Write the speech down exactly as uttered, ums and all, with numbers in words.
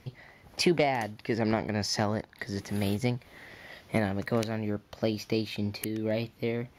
Too bad, because I'm not going to sell it, because it's amazing. And um, it goes on your PlayStation two right there.